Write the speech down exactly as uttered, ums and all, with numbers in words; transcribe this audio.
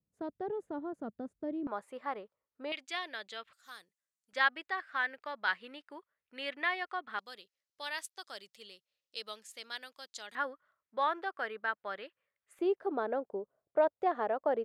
ସତରଶହ ସତସ୍ତରି ମସିହାରେ ମିର୍ଜା ନଜଫ ଖାନ୍ ଜାବିତା ଖାନ୍‌ଙ୍କ ବାହିନୀକୁ ନିର୍ଣ୍ଣାୟକ ଭାବରେ ପରାସ୍ତ କରିଥିଲେ ଏବଂ ସେମାନଙ୍କ ଚଢ଼ାଉ ବନ୍ଦ କରିବା ପରେ ଶିଖ୍‌ମାନଙ୍କୁ ପ୍ରତ୍ୟାହାର କରି